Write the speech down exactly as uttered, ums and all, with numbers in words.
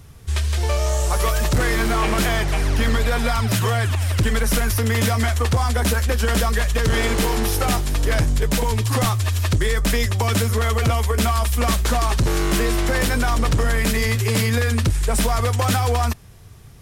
I got the training on my head, give me the lamb's bread. Give me the sense of me, I make the one go check the dread and get the real boom stop. Yeah, the boom crop. Be a big buzzers where we love with no flop car. This pain and on my brain need healing. That's why we burn our one.